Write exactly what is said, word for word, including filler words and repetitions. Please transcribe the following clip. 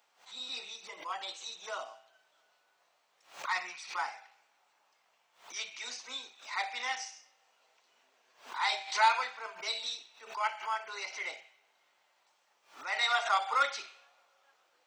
He region what I see here, I am inspired. It gives me happiness. I travelled from Delhi to Kathmandu yesterday. When I was approaching,